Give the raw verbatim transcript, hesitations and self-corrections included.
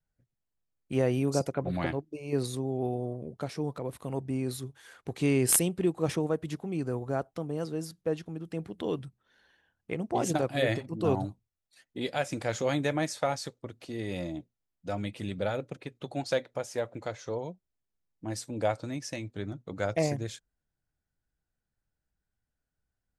E aí o gato acaba Como ficando é? obeso, o cachorro acaba ficando obeso, porque sempre o cachorro vai pedir comida. O gato também às vezes pede comida o tempo todo. Ele não pode Isso dar comida o é, tempo todo. não. E assim, cachorro ainda é mais fácil porque dá uma equilibrada, porque tu consegue passear com cachorro, mas com gato nem sempre, né? O gato se É, deixa.